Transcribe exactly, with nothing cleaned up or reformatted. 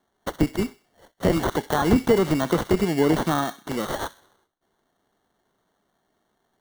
σπίτι, θέλεις το καλύτερο δυνατό σπίτι που μπορείς να πληρώσεις.